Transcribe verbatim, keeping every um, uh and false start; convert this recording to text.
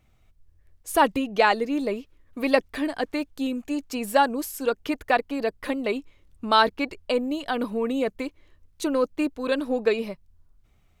ਸਾਡੀ ਗੈਲਰੀ ਲਈ ਵਿਲੱਖਣ ਅਤੇ ਕੀਮਤੀ ਚੀਜ਼ਾਂ ਨੂੰ ਸੁਰੱਖਿਅਤ ਕਰਕੇ ਰੱਖਣ ਲਈ ਮਾਰਕੀਟ ਇੰਨੀ ਅਣਹੋਣੀ ਅਤੇ ਚੁਣੌਤੀਪੂਰਨ ਹੋ ਗਈ ਹੈ।